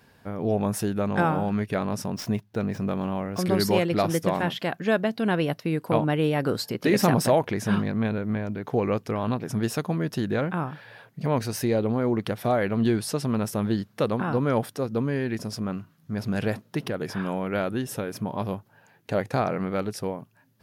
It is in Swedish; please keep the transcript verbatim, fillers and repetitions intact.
uh, ovansidan och, ja. och mycket annat sånt. Snitten liksom, där man har skurit bort plast. Om de ser liksom lite färska. Rödbetorna vet vi ju kommer ja. i augusti till Det är exempel. Samma sak liksom, ja. med, med, med kolrötter och annat. Liksom. Vissa kommer ju tidigare. Ja. Det kan man också se, de har ju olika färger. De ljusa som är nästan vita, de, ja. de är ofta de är ju liksom som en, mer som en rättika liksom, och rädisar i små, alltså karaktärer med väldigt så